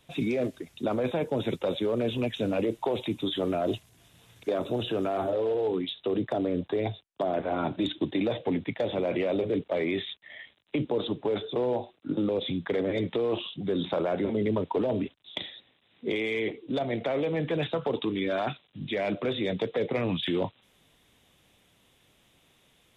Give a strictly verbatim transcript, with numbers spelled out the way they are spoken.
siguiente. La mesa de concertación es un escenario constitucional que ha funcionado históricamente para discutir las políticas salariales del país y, por supuesto, los incrementos del salario mínimo en Colombia. Eh, lamentablemente, en esta oportunidad, ya el presidente Petro anunció